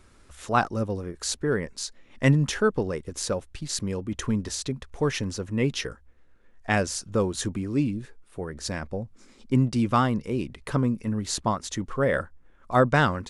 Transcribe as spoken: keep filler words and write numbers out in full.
flat level of experience and interpolate itself piecemeal between distinct portions of nature, as those who believe, for example, in divine aid coming in response to prayer, are bound